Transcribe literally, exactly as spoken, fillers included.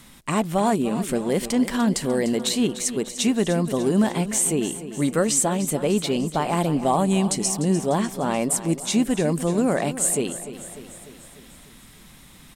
Add volume for lift and contour in the cheeks with Juvederm Voluma X C. Reverse signs of aging by adding volume to smooth laugh lines with Juvederm Volure X C.